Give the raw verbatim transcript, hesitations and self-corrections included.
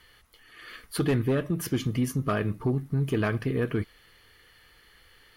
Zu den Werten zwischen diesen beiden Punkten gelangte er durch